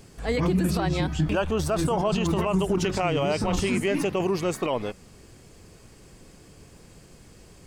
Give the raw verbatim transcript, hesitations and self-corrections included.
A jakie wyzwania? Jak już zaczną chodzić, to bardzo uciekają, a jak ma się ich więcej, to w różne strony.